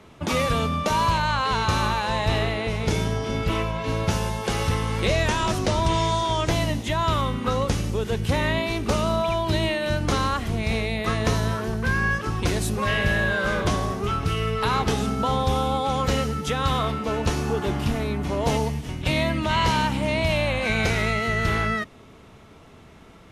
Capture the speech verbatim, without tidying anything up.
The cane pole in my hand. Yes, ma'am. I was born in a jumbo with a cane pole